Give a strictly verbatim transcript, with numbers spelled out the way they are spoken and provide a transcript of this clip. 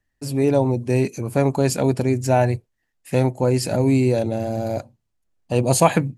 حاسس بايه لو متضايق، ابقى فاهم كويس قوي طريقة زعلي، فاهم كويس قوي انا. هيبقى صاحب